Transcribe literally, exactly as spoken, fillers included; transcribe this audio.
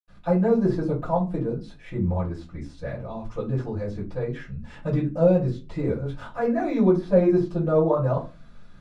"I know this is a confidence," she modestly said, after a little hesitation, and in earnest tears. "I know you would say this to no one else."